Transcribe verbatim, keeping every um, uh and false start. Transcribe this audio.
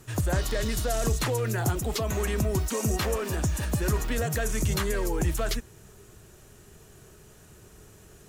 Satani salupona ankufa muli muto mubona. Selupila kazi kinyewo lifasi